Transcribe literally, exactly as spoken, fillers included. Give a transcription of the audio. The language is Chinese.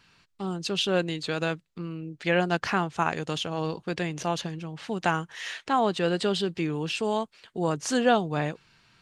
嗯，就是你觉得，嗯，别人的看法有的时候会对你造成一种负担，但我觉得就是比如说，我自认为。